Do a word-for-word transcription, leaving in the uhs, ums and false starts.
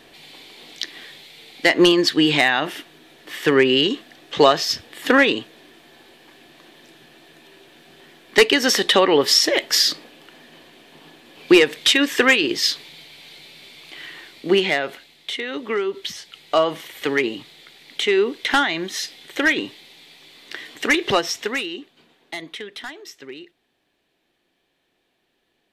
That means we have three plus three. That gives us a total of six. We have two threes. We have two groups of three. two times three. three plus three and two times three